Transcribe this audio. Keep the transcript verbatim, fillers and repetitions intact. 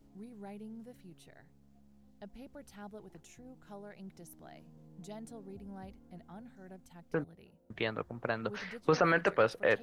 Rewriting the Future. A paper tablet with a true color ink display, gentle reading light, and unheard of tactility. Entiendo, comprendo. Justamente pues eh,